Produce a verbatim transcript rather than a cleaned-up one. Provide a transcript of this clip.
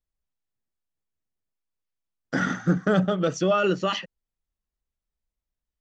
بس هو اللي صح.